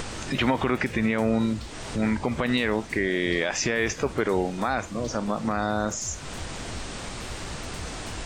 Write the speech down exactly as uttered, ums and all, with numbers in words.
yo me acuerdo que tenía un, un compañero que hacía esto, pero más, ¿no? O sea, más...